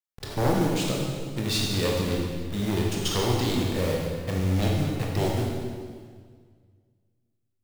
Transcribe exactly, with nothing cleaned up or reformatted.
Hårmønster, det vil sige, at det i to tredjedel af, af midten af dækket.